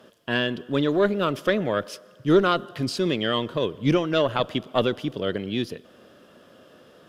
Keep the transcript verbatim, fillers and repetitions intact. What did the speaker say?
And when you're working on frameworks, you're not consuming your own code. You don't know how peop- other people are going to use it.